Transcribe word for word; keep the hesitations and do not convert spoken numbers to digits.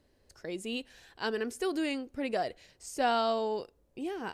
crazy. Um, and I'm still doing pretty good. So yeah,